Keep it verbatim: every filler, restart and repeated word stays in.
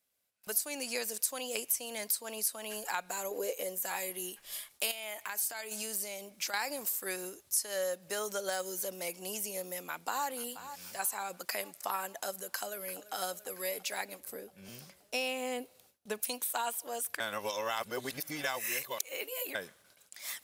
Between the years of twenty eighteen and twenty twenty, I battled with anxiety, and I started using dragon fruit to build the levels of magnesium in my body. That's how I became fond of the coloring of the red dragon fruit. Mm-hmm. And the pink sauce was crazy. And when you feed out,